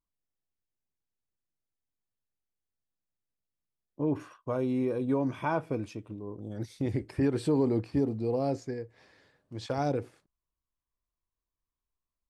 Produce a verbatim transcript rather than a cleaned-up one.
اوف، هاي يوم حافل شكله يعني. كثير شغل وكثير دراسة. مش عارف.